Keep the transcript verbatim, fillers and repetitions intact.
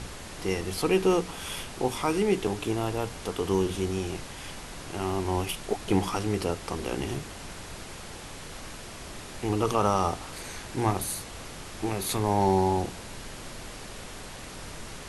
て、でそれと初めて沖縄で会ったと同時にあの飛行機も初めてだったんだよね。だからまあ、まあ、その